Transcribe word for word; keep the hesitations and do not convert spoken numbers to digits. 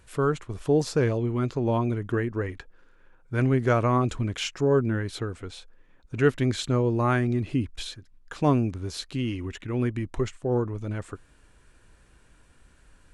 First, with full sail, we went along at a great rate. Then we got on to an extraordinary surface, the drifting snow lying in heaps. It clung to the ski, which could only be pushed forward with an effort.